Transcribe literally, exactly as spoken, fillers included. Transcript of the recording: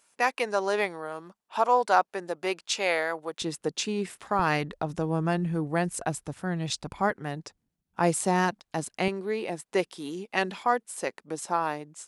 Back in the living room, huddled up in the big chair, which is the chief pride of the woman who rents us the furnished apartment, I sat as angry as Dickie and heartsick besides.